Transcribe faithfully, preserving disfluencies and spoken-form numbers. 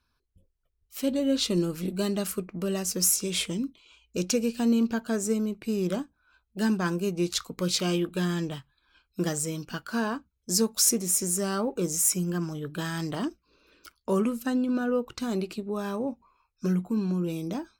Federation of Uganda Football Association etegeka n'empaka z'emipiira gamba ng'egy'ekikopo kya Uganda nga z'empaka z'okusirisizaawo ezisinga mu Uganda oluvannyuma lw'okutandikibwawo mu lukumi mu lwenda